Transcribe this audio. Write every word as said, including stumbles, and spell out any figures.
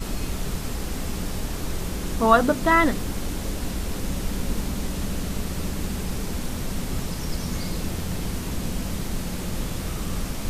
هو الباب بتاعنا.